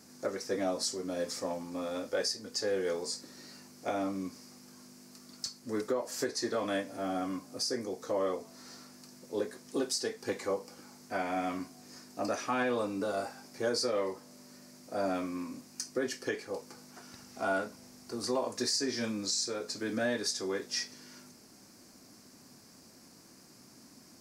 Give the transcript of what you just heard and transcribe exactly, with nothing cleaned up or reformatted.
everything else we made from uh, basic materials. Um, we've got fitted on it um, a single coil lip lipstick pickup um, and a Highlander piezo um, bridge pickup. Uh, there was a lot of decisions uh, to be made as to which